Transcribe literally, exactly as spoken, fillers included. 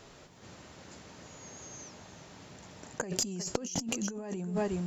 какие источники говорим